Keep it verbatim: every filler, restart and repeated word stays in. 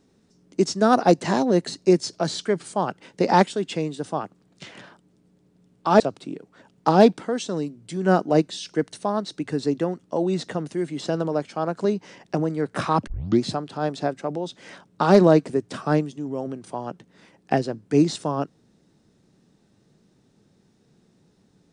it's not italics, it's a script font. They actually changed the font. I, it's up to you. I personally do not like script fonts because they don't always come through if you send them electronically, and when you're copying, they sometimes have troubles. I like the Times New Roman font as a base font.